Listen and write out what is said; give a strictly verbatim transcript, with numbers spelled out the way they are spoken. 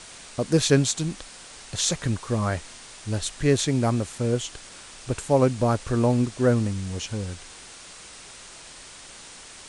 At this instant a second cry, less piercing than the first, but followed by prolonged groaning, was heard.